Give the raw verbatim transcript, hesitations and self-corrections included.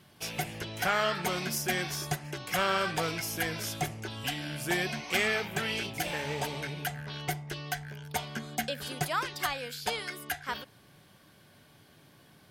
Common sense, common sense, use it every day. If you don't tie your shoes, have a